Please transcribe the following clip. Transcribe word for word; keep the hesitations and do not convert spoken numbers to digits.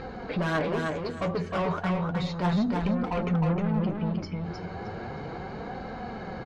Klar ist, ob es auch einen Bestand im autonomen Gebiet gibt.